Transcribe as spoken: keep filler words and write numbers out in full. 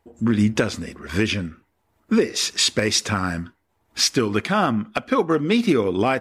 really does need revision. This Space Time. Still to come, a Pilbara meteor lights